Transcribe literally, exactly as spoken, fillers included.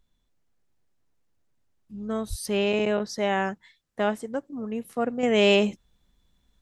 No sé, o sea, estaba haciendo como un informe de esto